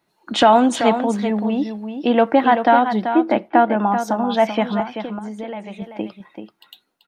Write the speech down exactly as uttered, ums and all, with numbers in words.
Jones répondit oui, oui, et l'opérateur du détecteur de mensonges affirma qu'elle disait la vérité.